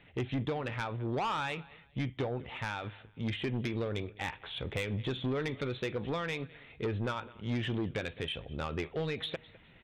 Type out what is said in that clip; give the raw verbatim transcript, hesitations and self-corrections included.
If you don't have y, you don't have, you shouldn't be learning x, okay? Just learning for the sake of learning is not usually beneficial. Now, the only exception